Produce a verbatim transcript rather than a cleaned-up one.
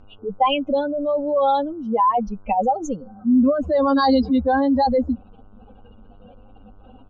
E tá entrando um novo ano já de casalzinho. Em duas semanas a gente ficando, a gente já decide.